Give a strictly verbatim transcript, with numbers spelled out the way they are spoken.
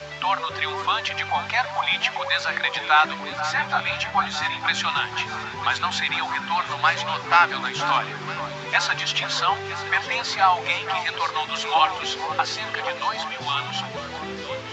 retorno triunfante de qualquer político desacreditado certamente pode ser impressionante, mas não seria o retorno mais notável da história. Essa distinção pertence a alguém que retornou dos mortos há cerca de dois mil anos.